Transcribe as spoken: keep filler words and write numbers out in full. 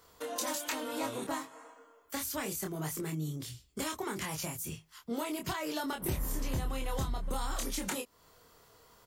That's why some of us maningi. Ndaka kumankala chati. Mweni paila mabitsi ndina mwena wa maba. With your big